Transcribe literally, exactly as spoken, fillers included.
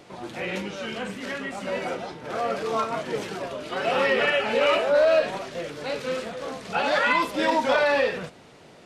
Allez, monsieur. Merci, messieurs. Allez, allez, allez. Allez, allez.